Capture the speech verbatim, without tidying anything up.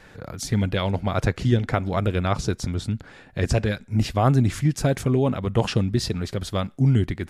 als jemand, der auch nochmal attackieren kann, wo andere nachsetzen müssen. Jetzt hat er nicht wahnsinnig viel Zeit verloren, aber doch schon ein bisschen. Und ich glaube, es waren unnötige